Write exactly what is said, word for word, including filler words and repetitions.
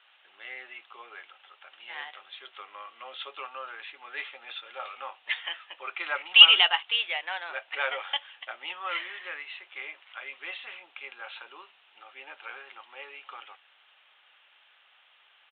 del médico, de los tratamientos, claro. ¿no es cierto? No, nosotros no le decimos dejen eso de lado, no. Porque la misma... Tire la pastilla, no, no. La, claro, la misma Biblia dice que hay veces en que la salud nos viene a través de los médicos, los